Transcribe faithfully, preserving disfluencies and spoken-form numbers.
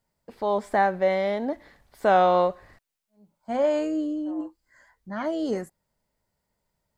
full seven. So Hey, nice.